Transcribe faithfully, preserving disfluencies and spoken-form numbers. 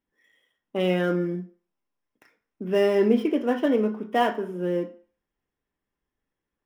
אמ, ומישהי כתבה שאני מקוטעת, אז